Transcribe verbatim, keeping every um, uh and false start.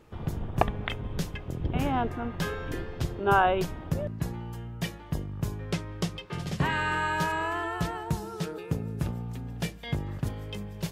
Hey, handsome. Night.